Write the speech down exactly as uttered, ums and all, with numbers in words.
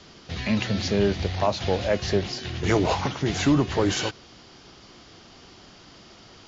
entrances, the possible exits. You walk me through the place.